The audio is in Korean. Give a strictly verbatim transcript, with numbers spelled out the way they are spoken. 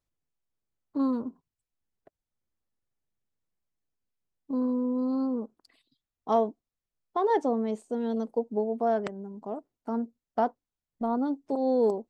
음. 음. 아, 편의점에 있으면은 꼭 먹어봐야겠는걸? 난, 나, 나는 또